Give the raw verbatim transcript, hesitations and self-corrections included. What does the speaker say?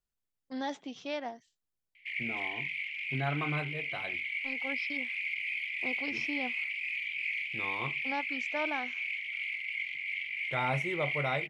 Unas tijeras. No, un arma más letal. Un cuchillo. Un cuchillo. No. Una pistola. Casi va por ahí.